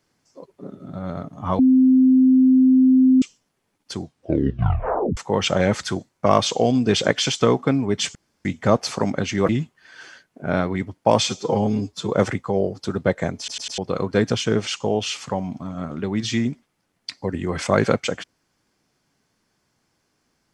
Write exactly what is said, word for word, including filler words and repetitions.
uh, how to, of course, I have to pass on this access token, which we got from Azure. Uh, we will pass it on to every call to the backend. So the OData service calls from uh, Luigi or the U E five apps